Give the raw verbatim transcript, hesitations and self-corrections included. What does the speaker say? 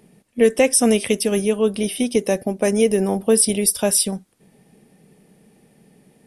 Le texte en écriture hiéroglyphique est accompagné de nombreuses illustrations.